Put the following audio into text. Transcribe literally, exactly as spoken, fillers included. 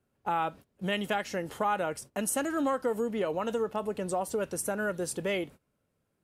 uh, manufacturing products. And Senator Marco Rubio, one of the Republicans also at the center of this debate,